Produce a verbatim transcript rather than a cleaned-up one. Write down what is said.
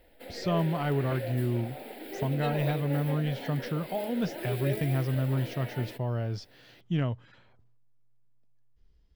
some, I would argue, fungi have a memory structure. Almost everything has a memory structure as far as, you know,